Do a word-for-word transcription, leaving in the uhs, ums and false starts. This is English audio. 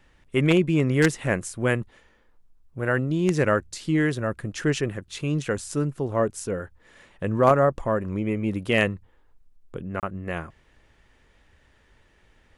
It may be in years hence when, when our knees and our tears and our contrition have changed our sinful hearts, sir, and wrought our pardon, we may meet again, but not now.